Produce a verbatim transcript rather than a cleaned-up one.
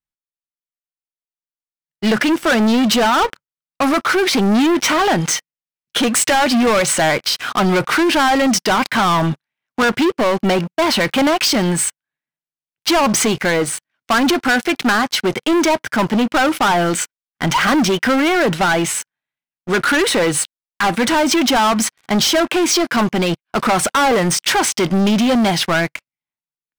Looking for a new job or recruiting new talent? Kickstart your search on recruit ireland dot com, where people make better connections. Job seekers, find your perfect match with in-depth company profiles and handy career advice. Recruiters, advertise your jobs and showcase your company across Ireland's trusted media network.